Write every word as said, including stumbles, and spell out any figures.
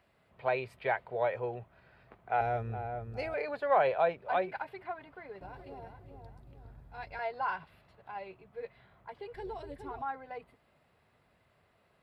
plays Jack Whitehall. Um, um, it, it was alright. I, I, I, think, I think I would agree with that. Yeah, yeah, yeah. I, I laughed. I, but I think a lot of the time I related.